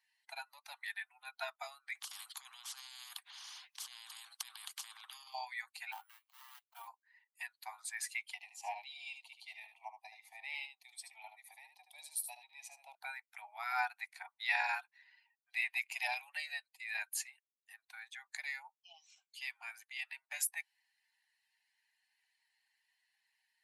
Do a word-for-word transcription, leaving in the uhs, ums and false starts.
entrando también en una etapa donde quieren conocer, quieren tener que el novio, que la no, entonces que quieren salir, que quieren ropa diferente, un celular diferente, entonces están en esa etapa de probar, de cambiar, de, de crear una identidad, ¿sí? Entonces yo creo que más bien en vez de